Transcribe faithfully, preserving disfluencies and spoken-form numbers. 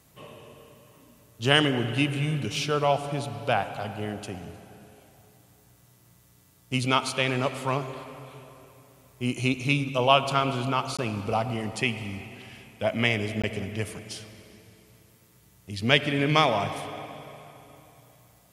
Jeremy would give you the shirt off his back, I guarantee you. He's not standing up front. He, he, he a lot of times is not seen, but I guarantee you that man is making a difference. He's making it in my life.